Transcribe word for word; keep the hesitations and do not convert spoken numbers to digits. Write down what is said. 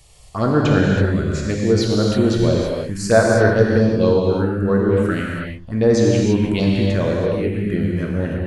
On returning to Leeds, Nicholas went up to his wife, who sat with her head bent low over her embroidery frame, and as usual began to tell her what he had been doing that morning.